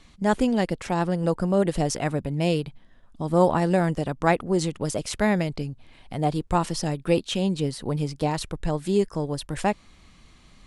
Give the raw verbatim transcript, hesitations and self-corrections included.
Nothing like a traveling locomotive has ever been made, although I learned that a bright wizard was experimenting and that he prophesied great changes when his gas-propelled vehicle was perfected.